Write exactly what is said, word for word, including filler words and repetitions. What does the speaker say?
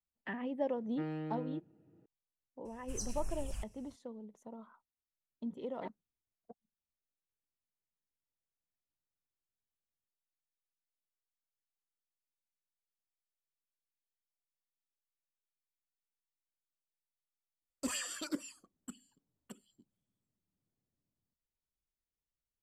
عايزه ارضيه قوي، وعاي... بفكر اسيب الشغل بصراحه. انت ايه رايك؟